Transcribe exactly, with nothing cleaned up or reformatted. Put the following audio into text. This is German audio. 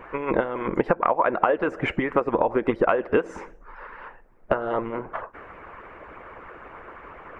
Ähm, ich habe auch ein altes gespielt, was aber auch wirklich alt ist. Ähm,